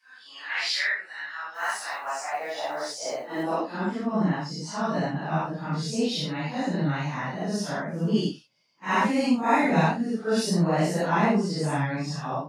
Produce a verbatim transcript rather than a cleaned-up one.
I shared with them how blessed I was by their generosity and felt comfortable enough to tell them about the conversation my husband and I had at the start of the week. After they inquired about who the person was that I was desiring to help,